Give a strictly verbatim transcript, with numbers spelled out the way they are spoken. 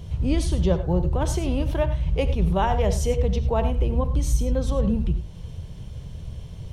Isso, de acordo com a CINFRA, equivale a cerca de quarenta e uma piscinas olímpicas.